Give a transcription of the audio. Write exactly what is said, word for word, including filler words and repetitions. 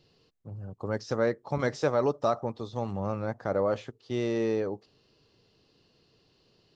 Uhum. Como é que você vai, como é que você vai lutar contra os romanos, né, cara? Eu acho que o